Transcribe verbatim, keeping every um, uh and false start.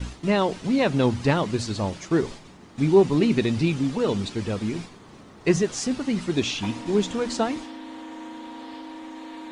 Now, we have no doubt this is all true. We will believe it, indeed we will, Mister W. Is it sympathy for the sheep you wish to excite?